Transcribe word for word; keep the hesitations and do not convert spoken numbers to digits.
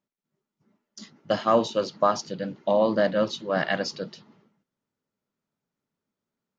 The house was busted and all the adults were arrested.